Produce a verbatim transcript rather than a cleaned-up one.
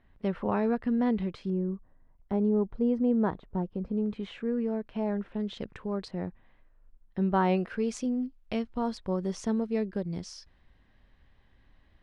Therefore I recommend her to you, and you will please me much by continuing to shew your care and friendship towards her, and by increasing, if possible, the sum of your goodness.